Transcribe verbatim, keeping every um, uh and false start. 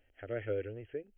Had I heard anything?